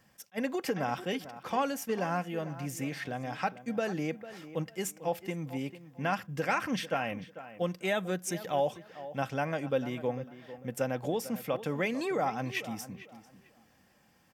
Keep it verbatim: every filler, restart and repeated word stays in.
Eine gute Nachricht, Corlys Velaryon, die Seeschlange, hat überlebt und ist auf dem Weg nach Drachenstein. Und er wird sich auch nach langer Überlegung mit seiner großen Flotte Rhaenyra anschließen.